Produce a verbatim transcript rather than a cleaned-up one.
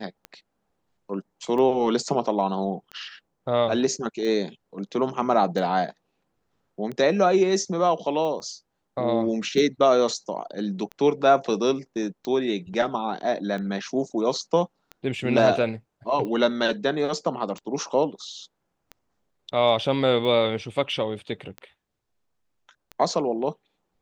هاك. قلت له لسه ما طلعناهوش. قال اه. لي اسمك ايه؟ قلت له محمد عبد العال. وقمت قايل له اي اسم بقى وخلاص. اه. ومشيت بقى يا اسطى. الدكتور ده فضلت طول الجامعه أ- لما اشوفه يا اسطى. تمشي من ناحية لا. تانية. اه، ولما اداني يا اسطى ما حضرتلوش خالص. اه، عشان ما يبقى- ما يشوفكش او يفتكرك. حصل والله.